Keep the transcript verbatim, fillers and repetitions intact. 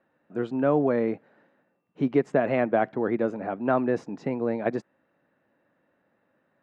There's no way he gets that hand back to where he doesn't have numbness and tingling. I just